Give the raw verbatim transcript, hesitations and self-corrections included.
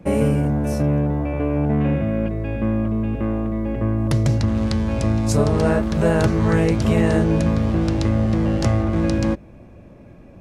So let them rake in